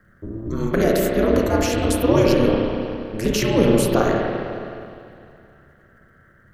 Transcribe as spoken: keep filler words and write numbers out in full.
Блять, в пиротекапщином строе живем. Для чего ему стая?